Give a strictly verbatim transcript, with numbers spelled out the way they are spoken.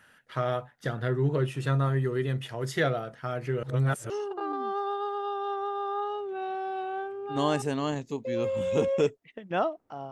他讲他如何去相当于有一点剽窃了他这个恩爱。No, ese no es estúpido. No. Uh...